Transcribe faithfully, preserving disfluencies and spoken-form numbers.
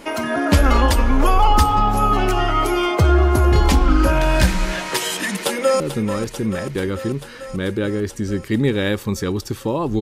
Der neueste Mayberger Film. Mayberger ist diese Krimireihe von Servus T V, wo